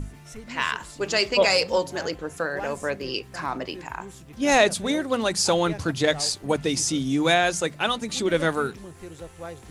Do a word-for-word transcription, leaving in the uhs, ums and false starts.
path, which I think well, I ultimately preferred over the comedy path. Yeah, it's weird when like someone projects what they see you as. Like, I don't think she would have ever